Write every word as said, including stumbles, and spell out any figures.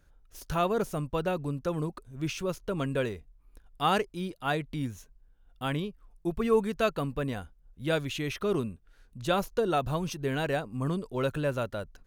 स्थावर संपदा गुंतवणूक विश्वस्त मंडळे आरईआयटीज आणि उपयोगिता कंपन्या या विशेषकरून जास्त लाभांश देणाऱ्या म्हणून ओळखल्या जातात.